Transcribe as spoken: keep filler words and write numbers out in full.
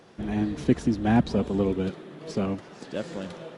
and fix these maps up a little bit. So definitely.